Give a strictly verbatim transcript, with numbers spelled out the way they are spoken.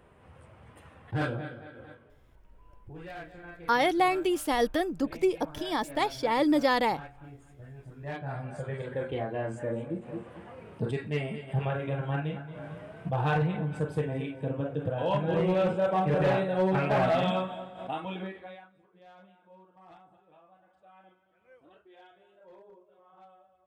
Ireland दी सैलतन दुख दी अक्खीं आस्तै शैल नजारा है। संध्या का हम सभी मिलकर के आगाज करेंगे। तो जितने हमारे गणमान्य बाहर हैं उन सबसे मेरी करबद्ध प्रार्थना है।